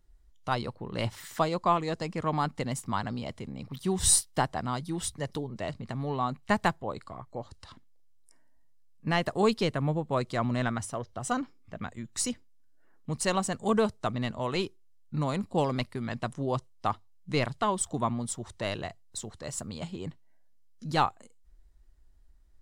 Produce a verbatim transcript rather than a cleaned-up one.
tai joku leffa, joka oli jotenkin romanttinen, sitten mä aina mietin niin kuin just tätä, nämä on just ne tunteet, mitä mulla on tätä poikaa kohtaan. Näitä oikeita mopopoikia on mun elämässä ollut tasan, tämä yksi, mutta sellaisen odottaminen oli noin kolmekymmentä vuotta vertauskuva mun suhteelle suhteessa miehiin. Ja